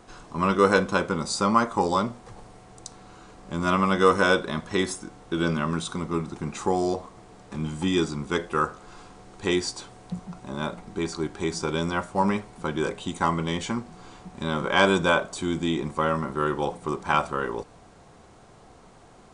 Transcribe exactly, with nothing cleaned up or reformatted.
I'm going to go ahead and type in a semicolon, and then I'm going to go ahead and paste it in there. I'm just going to go to the Control and V as in Victor, paste, and that basically pastes that in there for me if I do that key combination. And I've added that to the environment variable for the path variable.